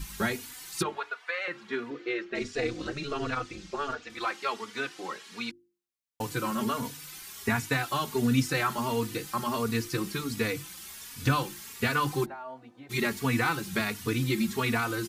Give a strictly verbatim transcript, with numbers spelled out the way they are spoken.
right? So what the feds do is they say, well, let me loan out these bonds and be like, yo, we're good for it. We defaulted on a loan. That's that uncle when he say, I'm gonna hold, I'm gonna hold this till Tuesday. Dope. That uncle not only give you that twenty dollars back, but he give you twenty dollars